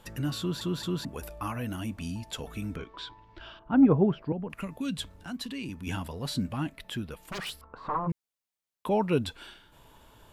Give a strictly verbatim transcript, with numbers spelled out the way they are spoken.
in association with R N I B Talking Books. I'm your host, Robert Kirkwood, and today we have a listen back to the first song recorded